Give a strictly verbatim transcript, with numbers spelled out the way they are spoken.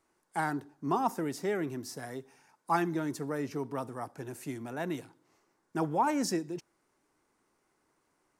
And Martha is hearing him say, I'm going to raise your brother up in a few millennia. Now, why is it that